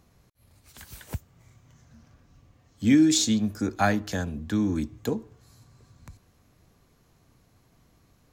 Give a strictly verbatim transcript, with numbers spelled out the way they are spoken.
You think I can do it?